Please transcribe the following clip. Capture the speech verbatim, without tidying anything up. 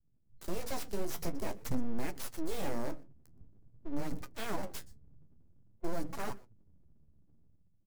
He just needs to get to next year without, without